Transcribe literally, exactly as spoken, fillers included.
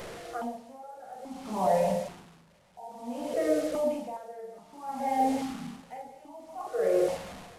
All nations will be gathered before him, and he will separate